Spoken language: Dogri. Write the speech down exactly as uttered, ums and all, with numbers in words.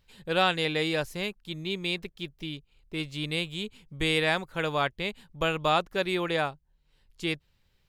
र्‌हाने लेई असें किन्नी मेह्‌नत कीती ते जि'नें गी बेरैह्‌म खड़बाटें बर्बाद करी ओड़ेआ। चेत